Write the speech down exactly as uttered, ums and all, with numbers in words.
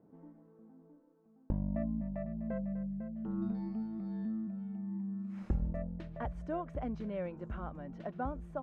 At Stork's engineering department, advanced software